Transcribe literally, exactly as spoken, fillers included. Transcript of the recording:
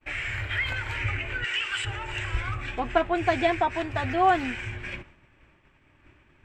Huwag papunta dyan, papunta dun.